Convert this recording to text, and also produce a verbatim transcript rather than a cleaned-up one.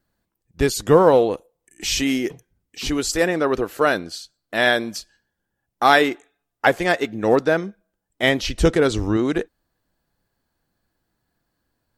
this girl, she she was standing there with her friends, and I I think I ignored them, and she took it as rude.